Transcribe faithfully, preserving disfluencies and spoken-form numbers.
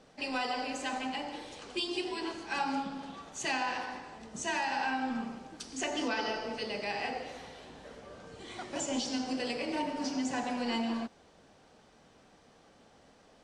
Niwala kayo sa akin at thank you po um, sa sa um, sa tiwala po talaga at pasensya na po talaga. Dami ko sinasabi mula nung